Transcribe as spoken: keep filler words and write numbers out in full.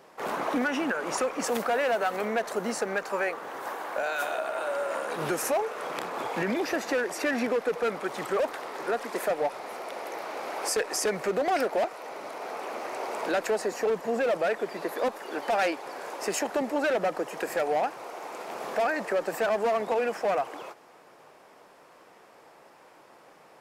Imagine, ils sont, ils sont calés là dans un mètre dix, un mètre vingt euh, de fond. Les mouches, si elles, si elles gigotent pas un petit peu, hop, là tu t'es fait avoir. C'est un peu dommage quoi. Là tu vois, c'est sur le posé là-bas que tu t'es fait. Hop, pareil. C'est sur ton posé là-bas que tu te fais avoir. Hein. Pareil, tu vas te faire avoir encore une fois là.